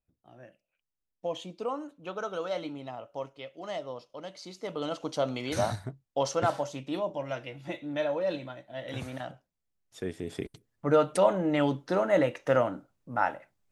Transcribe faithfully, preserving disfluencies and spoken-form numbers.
A ver. Positron, yo creo que lo voy a eliminar, porque una de dos, o no existe porque no he escuchado en mi vida, o suena positivo, por la que me, me lo voy a elima- a eliminar. Sí, sí, sí. Protón, neutrón, electrón. Vale.